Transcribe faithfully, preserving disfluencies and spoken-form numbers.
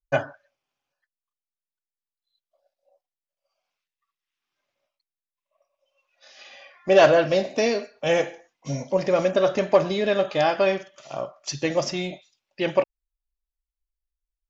Ya. Mira, realmente, eh, últimamente en los tiempos libres lo que hago es, ah, si tengo así tiempo